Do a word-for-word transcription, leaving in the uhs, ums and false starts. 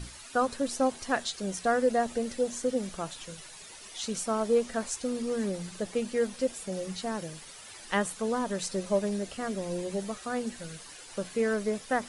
felt herself touched and started up into a sitting posture. She saw the accustomed room, the figure of Dibson in shadow, as the latter stood holding the candle a little behind her, for fear of the effect